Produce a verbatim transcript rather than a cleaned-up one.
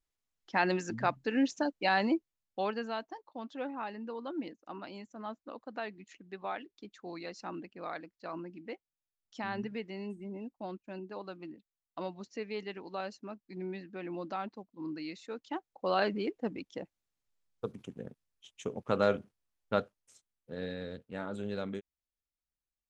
Kendimizi kaptırırsak yani orada zaten kontrol halinde olamayız. Ama insan aslında o kadar güçlü bir varlık ki çoğu yaşamdaki varlık canlı gibi Hı hı. kendi bedenin zihninin kontrolünde olabilir. Ama bu seviyelere ulaşmak günümüz böyle modern toplumunda yaşıyorken kolay değil tabii ki. Tabii ki de. Çok, o kadar dikkat, e, yani az önceden bir